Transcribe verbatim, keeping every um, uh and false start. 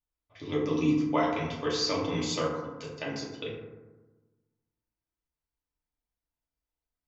Popular belief wagons were seldom circled defensively.